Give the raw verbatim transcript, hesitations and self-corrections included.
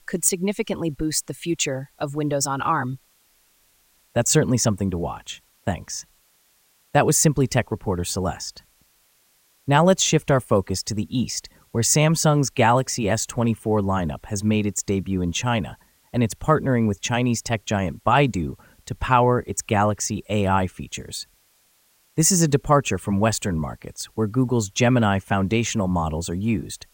could significantly boost the future of Windows on ARM. That's certainly something to watch. Thanks. That was Simply Tech reporter Celeste. Now let's shift our focus to the East, where Samsung's Galaxy S twenty-four lineup has made its debut in China, and it's partnering with Chinese tech giant Baidu to power its Galaxy A I features. This is a departure from Western markets, where Google's Gemini foundational models are used.